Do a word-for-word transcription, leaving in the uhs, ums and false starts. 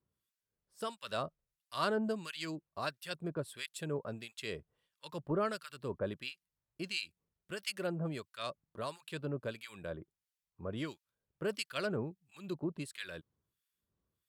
సంపద, ఆనందం మరియు ఆధ్యాత్మిక స్వేచ్ఛను అందించే ఒక పురాణ కథతో కలిపి, ఇది ప్రతి గ్రంథం యొక్క ప్రాముఖ్యతను కలిగి ఉండాలి మరియు ప్రతి కళను ముందుకు తీసుకెళ్లాలి.